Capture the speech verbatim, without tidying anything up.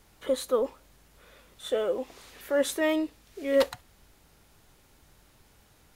pistol. So first thing, you